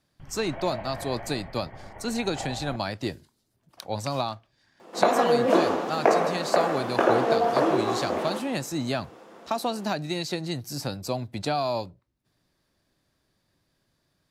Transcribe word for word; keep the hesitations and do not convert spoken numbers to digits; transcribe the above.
这一段，那做这一段，这是一个全新的买点，往上拉，小涨了一段，那今天稍微的回档，那不影响。凡轩也是一样，它算是台积电先进制程中比较